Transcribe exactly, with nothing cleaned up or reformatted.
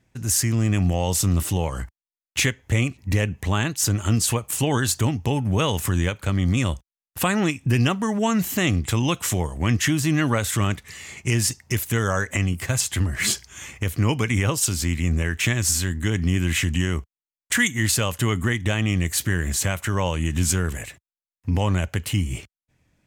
The ceiling and walls and the floor. Chipped paint, dead plants, and unswept floors don't bode well for the upcoming meal. Finally, the number one thing to look for when choosing a restaurant is if there are any customers. If nobody else is eating there, chances are good neither should you. Treat yourself to a great dining experience. After all, you deserve it. Bon appétit.